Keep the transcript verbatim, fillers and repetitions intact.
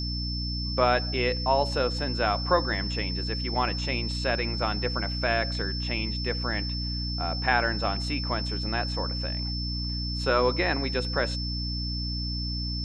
but it also sends out program changes. If you want to change settings on different effects or change different uh, patterns on sequencers and that sort of thing. So again, we just press